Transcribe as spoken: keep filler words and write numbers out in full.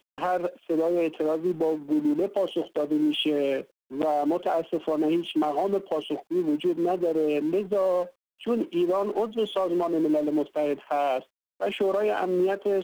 هر صدای اعتراضی با گلوله پاسخ داده میشه و متاسفانه هیچ مقام پاسخگویی وجود نداره. لذا چون ایران عضو سازمان ملل متحد هست و شورای امنیت